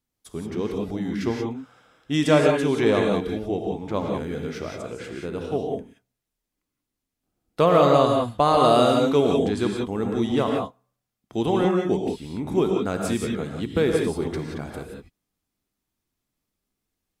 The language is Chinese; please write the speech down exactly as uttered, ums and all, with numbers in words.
存折同步愈升，一家人就这样被通货膨胀远远地甩在了时代的后面。当然了，巴兰跟我们这些普通人不一样。普通人如果贫困，那基本上一辈子都会挣扎在